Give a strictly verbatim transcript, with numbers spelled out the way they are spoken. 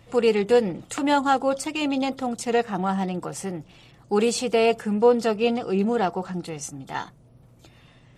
뿌리를 둔 투명하고 책임 있는 통치를 강화하는 것은 우리 시대의 근본적인 의무라고 강조했습니다.